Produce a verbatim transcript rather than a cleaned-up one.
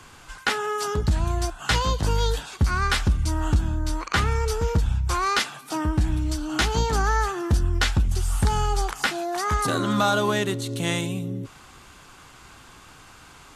Tell them by the way that you came.